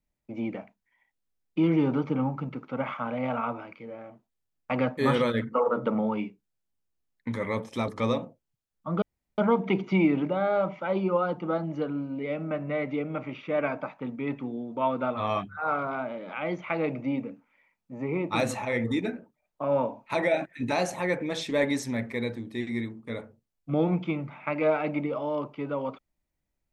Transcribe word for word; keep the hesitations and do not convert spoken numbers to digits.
جديدة. ايه الرياضات اللي ممكن تقترحها عليا العبها كده؟ حاجة ايه تنشط رأيك؟ الدورة الدموية. جربت تلعب قدم؟ أنا جربت كتير ده، في اي وقت بنزل يا اما النادي يا اما في الشارع تحت البيت وبقعد العب. اه. آه، عايز حاجة جديدة، زهقت من عايز حاجة الموضوع. جديدة؟ اه. حاجة انت عايز حاجة تمشي بقى جسمك كده وتجري وكده؟ ممكن حاجة اجري اه كده